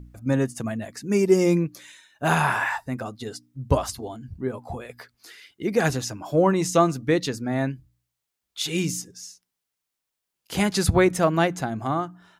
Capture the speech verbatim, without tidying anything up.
minutes to my next meeting. Ah, I think I'll just bust one real quick. You guys are some horny sons of bitches, man. Jesus. Can't just wait till nighttime, huh?